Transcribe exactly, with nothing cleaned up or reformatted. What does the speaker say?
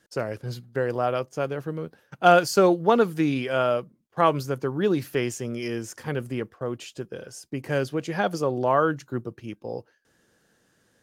Sorry, it was very loud outside there for a moment. Uh, so one of the uh, problems that they're really facing is kind of the approach to this, because what you have is a large group of people